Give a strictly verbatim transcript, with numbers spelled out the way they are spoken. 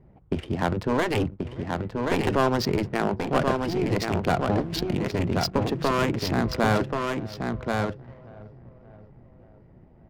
If you haven't already, if you haven't already, Pharmacy is now on quite a few listening platforms, including Spotify, SoundCloud, SoundCloud,